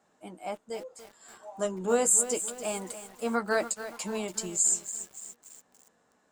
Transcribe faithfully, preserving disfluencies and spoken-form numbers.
and ethnic, linguistic, and immigrant communities.